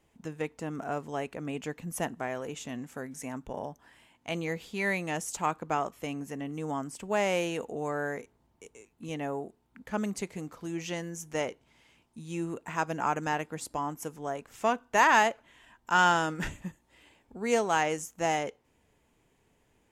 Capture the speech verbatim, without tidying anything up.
the victim of like a major consent violation, for example, and you're hearing us talk about things in a nuanced way, or, you know, coming to conclusions that you have an automatic response of like, fuck that, um, realize that